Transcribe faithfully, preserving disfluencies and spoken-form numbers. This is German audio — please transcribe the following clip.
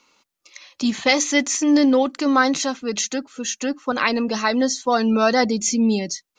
Die festsitzende Notgemeinschaft wird Stück für Stück von einem geheimnisvollen Mörder dezimiert.